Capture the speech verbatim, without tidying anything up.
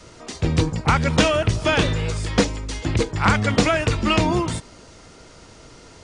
I can do it fast. I can play the blues.